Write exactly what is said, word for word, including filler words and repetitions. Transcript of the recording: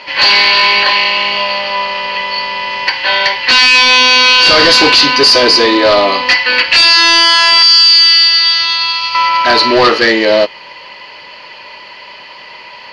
So I guess we'll keep this as a uh, as more of a uh,